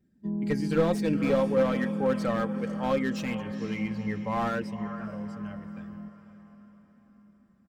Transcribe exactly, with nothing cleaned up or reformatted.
Because these are also going to be all where all your chords are with all your changes, whether you're using your bars and your pedals and everything.